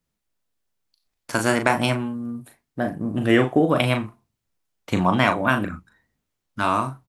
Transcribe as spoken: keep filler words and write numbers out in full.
Thật ra thì bạn em bạn người yêu cũ của em thì món nào cũng ăn được đó.